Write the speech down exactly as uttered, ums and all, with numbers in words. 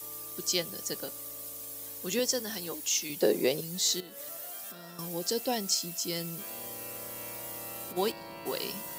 不见了。这个我觉得真的很有趣的原因是，嗯、呃，我这段期间我以为